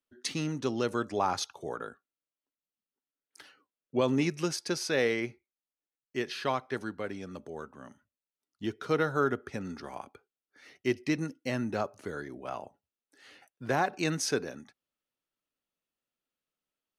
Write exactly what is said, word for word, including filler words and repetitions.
team delivered last quarter? Well, needless to say, it shocked everybody in the boardroom. You could have heard a pin drop. It didn't end up very well. That incident